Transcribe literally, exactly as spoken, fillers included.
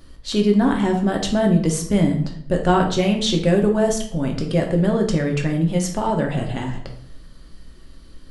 She did not have much money to spend, but thought James should go to West Point to get the military training his father had had.